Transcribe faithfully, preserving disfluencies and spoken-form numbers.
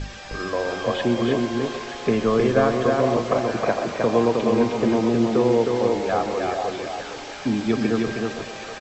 lo posible, pero era todo lo práctica, todo lo que en este momento podía hacer. Y yo creo que